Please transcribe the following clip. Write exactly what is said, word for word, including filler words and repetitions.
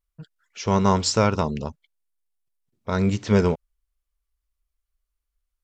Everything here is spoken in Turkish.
Şu an Amsterdam'da. Ben gitmedim.